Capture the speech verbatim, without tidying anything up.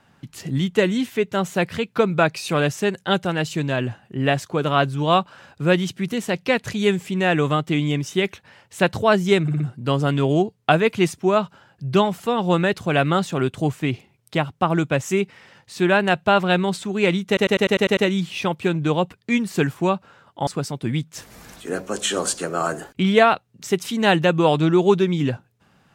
L'Italie fait un sacré comeback sur la scène internationale. La Squadra Azzurra va disputer sa quatrième finale au vingt et unième siècle, sa troisième dans un Euro, avec l'espoir d'enfin remettre la main sur le trophée. Car par le passé, cela n'a pas vraiment souri à l'Italie, championne d'Europe une seule fois en soixante-huit. Tu n'as pas de chance, camarade. Il y a cette finale d'abord de l'Euro deux mille.